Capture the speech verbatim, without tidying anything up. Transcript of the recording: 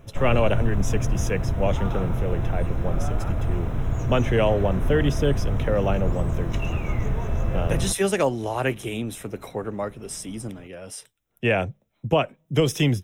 Toronto at one hundred sixty-six, Washington and Philly tied with one sixty-two, Montreal one thirty-six, and Carolina one thirty. Um, that just feels like a lot of games for the quarter mark of the season, I guess. Yeah, but those teams